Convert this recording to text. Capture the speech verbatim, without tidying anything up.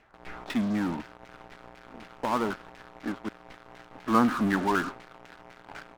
to you. Father, as we learn from your word,